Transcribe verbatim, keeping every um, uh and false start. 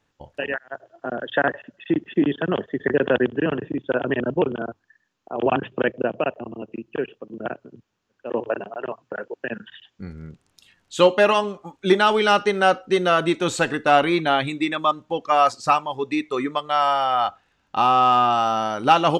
Kaya uh, siya, si, si, si, ano, si Secretary Briones is uh, amenable na uh, one strike dapat ang mga teachers pag nagkaroon ka ng ano, drug offense. Mm-hmm. So pero ang linawin natin natin uh, dito, Secretary, na hindi naman po kasama ho dito yung mga uh, lalahok